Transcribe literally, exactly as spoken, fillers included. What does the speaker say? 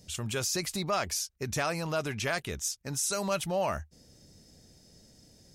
from just sixty bucks, Italian leather jackets, and so much more.